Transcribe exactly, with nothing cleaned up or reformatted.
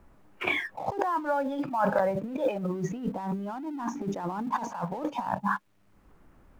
خودم را یک مارگارت میر امروزی در میان نسل جوان تصور کردم.